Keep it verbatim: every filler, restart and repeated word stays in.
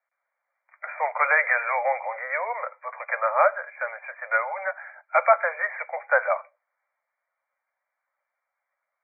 Son collègue Laurent Grandguillaume, votre camarade, cher monsieur Sebaoun, a partagé ce constat-là.